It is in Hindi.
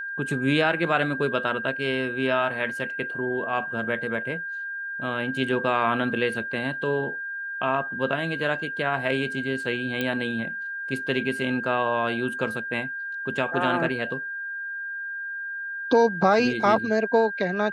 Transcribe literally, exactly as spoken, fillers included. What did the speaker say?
कुछ वीआर के बारे में कोई बता रहा था कि वीआर हेडसेट के थ्रू आप घर बैठे बैठे अ, इन चीज़ों का आनंद ले सकते हैं। तो आप बताएंगे जरा कि क्या है, ये चीज़ें सही हैं या नहीं है, किस तरीके से इनका यूज़ कर सकते हैं, कुछ आपको हाँ, जानकारी है तो। तो भाई जी जी आप जी। मेरे को कहना